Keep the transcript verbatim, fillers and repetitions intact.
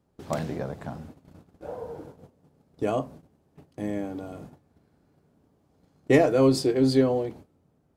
playing together come. Yeah, and uh, yeah, that was it was the only